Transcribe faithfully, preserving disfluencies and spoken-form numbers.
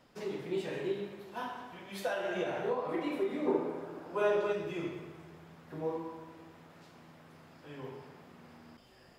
You finish already? Huh? You, you start already? Ah? No, I'm waiting for you. When, when due? Tomorrow. Ayo.